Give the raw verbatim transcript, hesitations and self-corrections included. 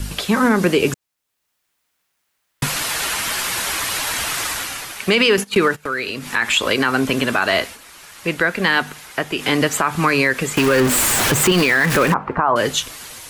I can't remember the exact. Maybe it was two or three, actually, now that I'm thinking about it. We'd broken up at the end of sophomore year because he was a senior going off to college.